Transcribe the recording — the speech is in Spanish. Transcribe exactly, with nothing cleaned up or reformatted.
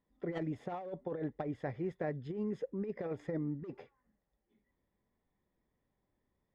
realizado por el paisajista Jens Mikkelsen Bech.